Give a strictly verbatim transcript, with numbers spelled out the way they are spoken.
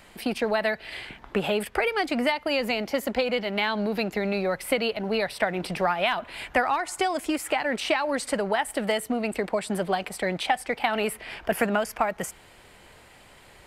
Future weather behaved pretty much exactly as anticipated and now moving through New York City, and we are starting to dry out. There are still a few scattered showers to the west of this moving through portions of Lancaster and Chester counties, but for the most part, the